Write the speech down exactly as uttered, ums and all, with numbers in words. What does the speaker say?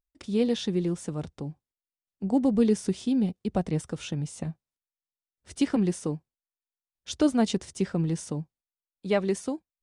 еле шевелился во рту. Губы были сухими и потрескавшимися. В тихом лесу. Что значит в тихом лесу? Я в лесу?